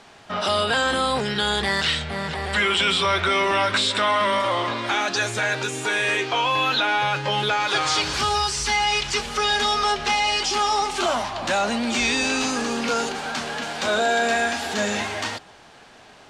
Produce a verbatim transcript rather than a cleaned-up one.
Feels just like a rock star. I just had to say, oh la, oh la la. She clothes say different on my bedroom floor. Darling, you look perfect.